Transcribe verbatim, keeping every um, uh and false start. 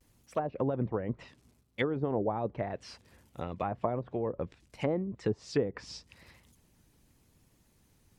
slash eleventh ranked Arizona Wildcats uh, by a final score of ten to six.